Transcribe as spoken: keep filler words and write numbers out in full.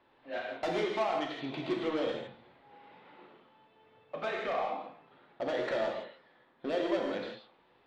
I'll five if you can kick it through here. I bet you can't. I bet you can't. You know you won't, mate.